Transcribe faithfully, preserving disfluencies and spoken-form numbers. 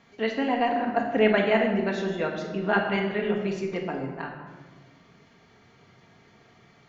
Després de la guerra va treballar en diversos llocs i va aprendre l'ofici de paleta.